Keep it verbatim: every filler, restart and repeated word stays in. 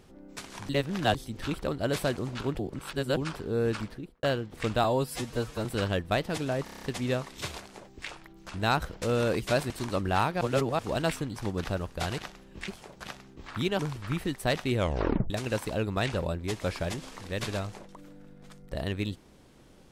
Level, da ist die Trichter und alles halt unten drunter und und äh, die Trichter, von da aus wird das Ganze dann halt weitergeleitet wieder nach, äh, ich weiß nicht, zu unserem Lager. Von da woanders hin ist momentan noch gar nicht. Je nach wie viel Zeit wir hier, wie lange das hier allgemein dauern wird, wahrscheinlich werden wir da, da ein wenig